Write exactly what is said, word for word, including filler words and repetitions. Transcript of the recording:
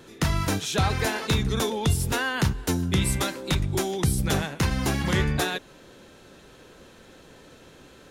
Жалко и грустно в письмах их устно. Мы